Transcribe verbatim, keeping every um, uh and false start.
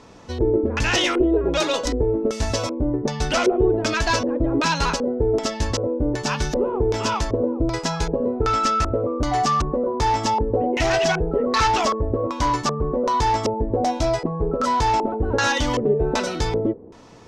Adayo dolo. Dolo muda madanta jambala. Aso. Ehari batikato. Ayo dinalo.